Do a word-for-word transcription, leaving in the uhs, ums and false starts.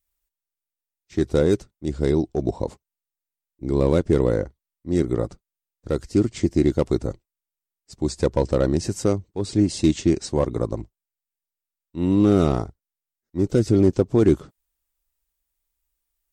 Читает Михаил Обухов. Глава первая. Мирград. Трактир «Четыре копыта». Спустя полтора месяца после сечи с Варградом. На! Метательный топорик